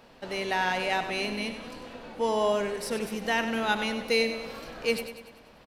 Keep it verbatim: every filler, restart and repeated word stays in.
De la E A P N por solicitar nuevamente este